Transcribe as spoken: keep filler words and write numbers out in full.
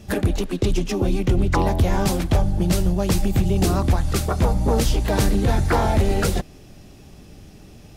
Pity pity juju where you do me till I can't hold up. Me no know why you be feeling awkward. But oh, she got it, I got it.